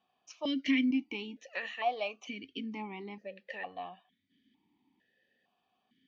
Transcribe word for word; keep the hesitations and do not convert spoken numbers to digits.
Four candidates are highlighted in the relevant color.